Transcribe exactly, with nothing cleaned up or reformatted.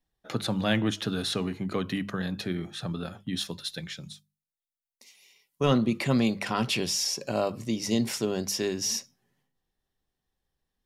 put some language to this so we can go deeper into some of the useful distinctions. Well, in becoming conscious of these influences,